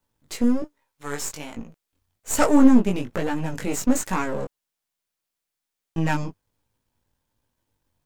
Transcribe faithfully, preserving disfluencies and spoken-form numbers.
two, verse ten. Sa unang dinig pa lang ng Christmas Carol, ng